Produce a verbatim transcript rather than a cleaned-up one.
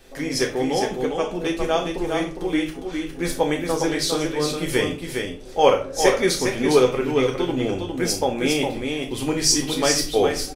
crise econômica para poder tirar um proveito político, principalmente nas eleições do ano que vem. Ora, se a crise continua, ela prejudica todo mundo, principalmente os municípios mais pobres.